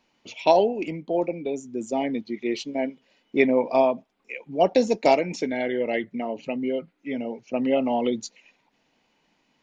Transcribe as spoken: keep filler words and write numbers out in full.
how important is design education, and you know uh, what is the current scenario right now from your you know from your knowledge?